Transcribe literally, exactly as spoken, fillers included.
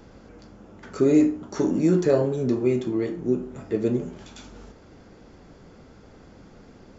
Could YOU Could YOU Tell Me The Way to Redwood Avenue